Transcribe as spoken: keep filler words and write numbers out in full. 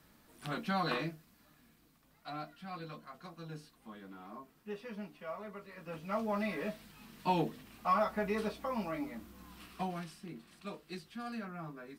Hello, Charlie. Uh, Charlie, look, I've got the list for you now. This isn't Charlie, but there's no one here. Oh. I, I could hear the phone ringing. Oh, I see. Look, is Charlie around there? He's,